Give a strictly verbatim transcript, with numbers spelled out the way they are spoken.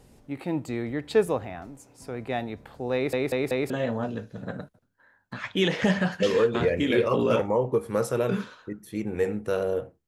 you can do your chisel hands. So again, you place. لا يا معلم أنا احكي لك طب قول لي يعني احكي ايه لك اكتر والله موقف مثلا حسيت فيه ان انت